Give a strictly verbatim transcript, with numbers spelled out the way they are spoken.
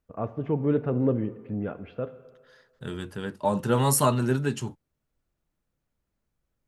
Aslında çok böyle tadında bir film yapmışlar. Evet evet. Antrenman sahneleri de çok